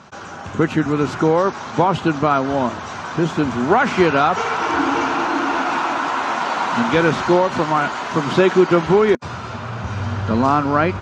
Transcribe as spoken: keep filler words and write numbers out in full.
Pritchard with a score. Boston by one. Pistons rush it up and get a score from, from Sekou Doumbouya. DeLon Wright.